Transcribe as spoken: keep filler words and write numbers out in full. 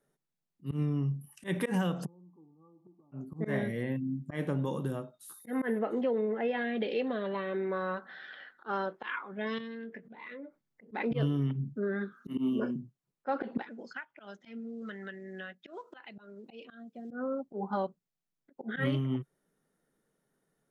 Ừm, cái kết hợp thôi cùng thôi chứ còn không Ừ. thể thay toàn bộ được. Nhưng mình vẫn dùng a i để mà làm ờ, ờ, tạo ra kịch bản, kịch bản dựng. Ừm, Ừ. Mà ừm, có kịch bản của khách rồi thêm mình mình ờ, chuốt lại bằng a i cho nó phù hợp cũng hay. ừm.